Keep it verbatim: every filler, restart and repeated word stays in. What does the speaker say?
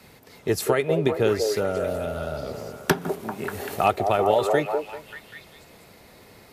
It's frightening because uh, Occupy Wall Street